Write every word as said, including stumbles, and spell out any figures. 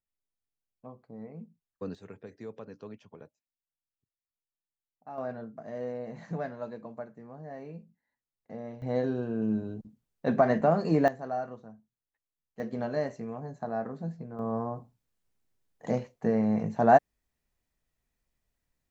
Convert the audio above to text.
Ok. con su respectivo panetón y chocolate. Ah, bueno, el pa- eh, bueno, lo que compartimos de ahí es el, el panetón y la ensalada rusa. Que aquí no le decimos ensalada rusa, sino este, ensalada.